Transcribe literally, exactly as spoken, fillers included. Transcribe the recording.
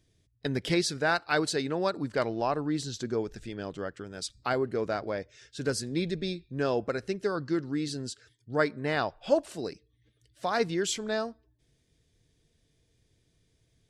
In the case of that, I would say, you know what? We've got a lot of reasons to go with the female director in this. I would go that way. So does it need to be? No, but I think there are good reasons right now. Hopefully, five years from now,